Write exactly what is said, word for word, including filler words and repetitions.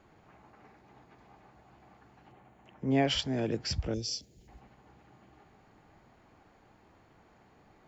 няшный алиэкспресс